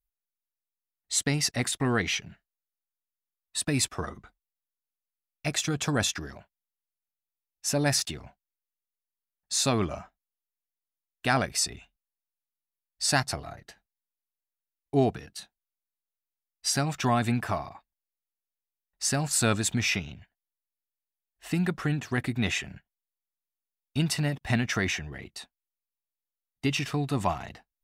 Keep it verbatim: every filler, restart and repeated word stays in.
Space exploration. Space probe. Extraterrestrial. Celestial. Solar. Galaxy. Satellite. Orbit. Self-driving car. Self-service machine. Fingerprint recognition. Internet penetration rate. Digital divide.